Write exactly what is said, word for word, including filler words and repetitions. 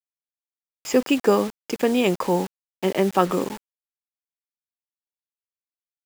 Silkygirl, Tiffany and Co, and Enfagrow.